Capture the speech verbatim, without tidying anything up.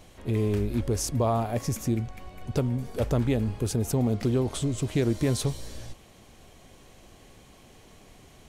eh, y pues va a existir tam también, pues en este momento yo sugiero y pienso